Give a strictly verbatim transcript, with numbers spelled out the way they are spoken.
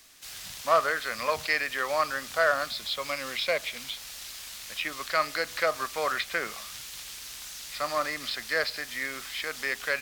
mothers and located your wandering parents at so many receptions that you've become good cub reporters too. Someone even suggested you should be accredited